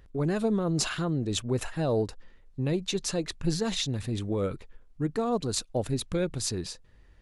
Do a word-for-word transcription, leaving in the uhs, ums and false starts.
Whenever man's hand is withheld, nature takes possession of his work, regardless of his purposes.